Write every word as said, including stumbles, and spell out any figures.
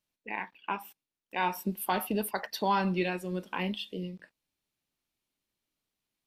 Ja, krass. Ja, es sind voll viele Faktoren, die da so mit reinspielen.